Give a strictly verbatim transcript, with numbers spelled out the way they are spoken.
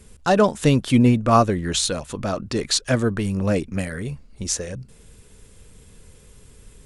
"I don't think you need bother yourself about Dick's ever being late, Mary," he said.